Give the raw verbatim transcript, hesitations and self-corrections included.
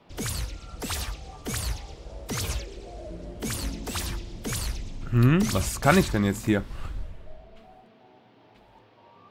Hm, was kann ich denn jetzt hier?